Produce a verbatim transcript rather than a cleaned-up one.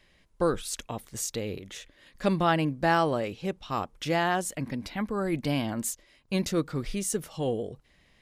burst off the stage, combining ballet, hip-hop, jazz, and contemporary dance into a cohesive whole.